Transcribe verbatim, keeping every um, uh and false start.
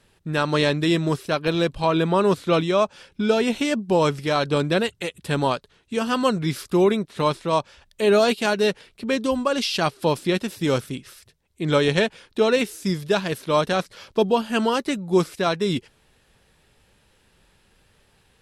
نماینده مستقل پارلمان استرالیا لایحه بازگرداندن اعتماد یا همان ریستورینگ تراست را ارائه کرده که به دنبال شفافیت سیاسی است. این لایحه دارای سیزده اصلاحات است و با حمایت گسترده‌ای